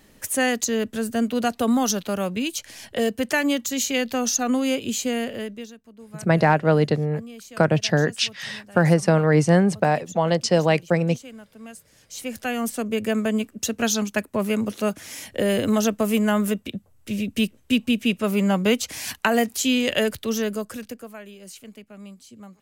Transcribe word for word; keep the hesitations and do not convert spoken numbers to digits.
chce, czy prezydent Duda, to może to robić. Pytanie, czy się to szanuje i się bierze pod uwagę. My dad really didn't go to church for his own reasons, but wanted to like bring the... Natomiast świechtają sobie gębę, nie, przepraszam, że tak powiem, bo to y, może powinnam wypi- Pi, pi, pi, pi, pi powinno być, ale ci, którzy go krytykowali z świętej pamięci, mam